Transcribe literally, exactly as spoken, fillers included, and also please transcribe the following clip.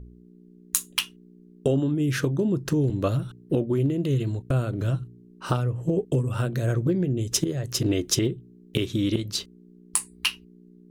Omu maisho g'omutumba ogwine endeere mukaaga hariho oruhagara rw'eminekye ya kinekye ehiire gye.